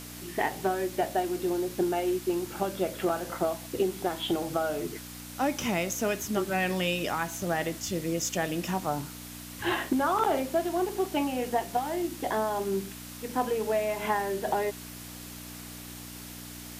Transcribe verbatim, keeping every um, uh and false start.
at Vogue that they were doing this amazing project right across international Vogue. Okay, so it's not only isolated to the Australian cover. No, so the wonderful thing is that Vogue, um, you're probably aware, has over